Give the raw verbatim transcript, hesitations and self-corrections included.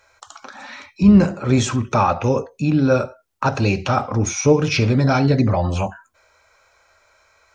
In risultato il atleta russo riceve medaglia di bronzo.